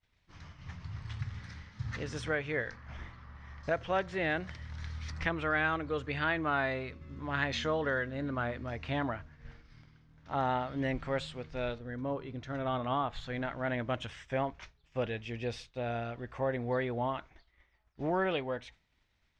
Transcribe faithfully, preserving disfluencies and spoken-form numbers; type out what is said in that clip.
is this right here. That plugs in, comes around and goes behind my my shoulder and into my, my camera. Uh, and then of course with the, the remote you can turn it on and off, so you're not running a bunch of film footage, you're just uh, recording where you want. Really works